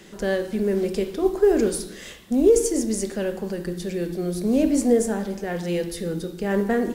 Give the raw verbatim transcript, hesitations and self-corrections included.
Bir memlekette okuyoruz. Niye siz bizi karakola götürüyordunuz? Niye biz nezaretlerde yatıyorduk? Yani ben